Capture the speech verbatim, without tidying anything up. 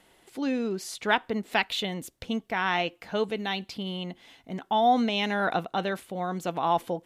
flu, strep infections, pink eye, COVID nineteen, and all manner of other forms of awful